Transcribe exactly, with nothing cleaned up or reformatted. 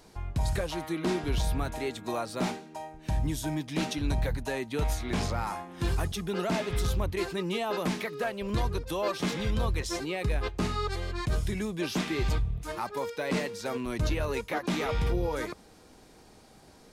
Скажи, ты любишь смотреть в глаза, незамедлительно, когда идет слеза. А тебе нравится смотреть на небо, когда немного дождь, немного снега. Ты любишь петь, а повторять за мной делай, как я, пой.